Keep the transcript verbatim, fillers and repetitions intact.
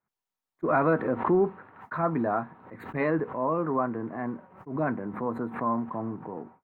To avert a coup, Kabila expelled all Rwandan and Ugandan forces from Congo.